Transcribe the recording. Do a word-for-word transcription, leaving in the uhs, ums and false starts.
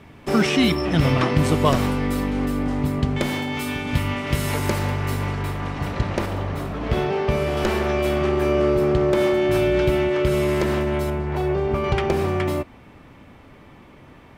for sheep in the mountains above.